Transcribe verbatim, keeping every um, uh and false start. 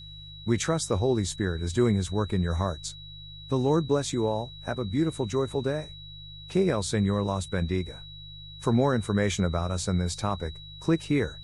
We trust the Holy Spirit is doing His work in your hearts. The Lord bless you all. Have a beautiful, joyful day. Que el Señor los bendiga. For more information about us and this topic, click here.